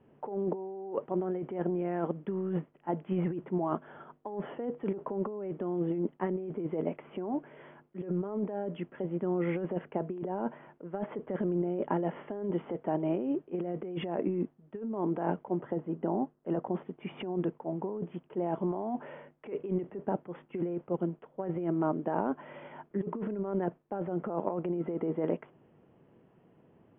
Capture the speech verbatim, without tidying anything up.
Congo pendant les dernières douze à dix-huit mois. En fait, le Congo est dans une année des élections. Le mandat du président Joseph Kabila va se terminer à la fin de cette année. Il a déjà eu deux mandats comme président et la Constitution du Congo dit clairement qu'il ne peut pas postuler pour un troisième mandat. Le gouvernement n'a pas encore organisé des élections